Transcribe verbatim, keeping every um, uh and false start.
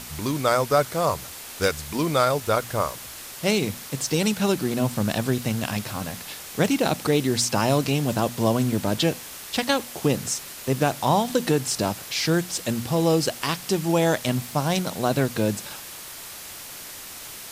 Blue Nile dot com. That's Blue Nile dot com. Hey, it's Danny Pellegrino from Everything Iconic. Ready to upgrade your style game without blowing your budget? Check out Quince. They've got all the good stuff, shirts and polos, activewear, and fine leather goods,